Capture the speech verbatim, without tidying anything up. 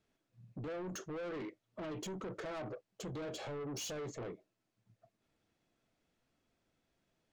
Don't worry, I took a cab to get home safely.